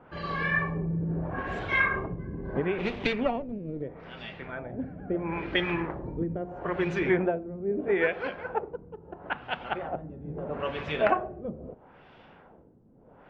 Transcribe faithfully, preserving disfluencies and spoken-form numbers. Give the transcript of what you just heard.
Ini ini timnya nih. Tim mana? Tim tim lintas provinsi. Lintas provinsi ya. Tapi akan jadi satu provinsi lah.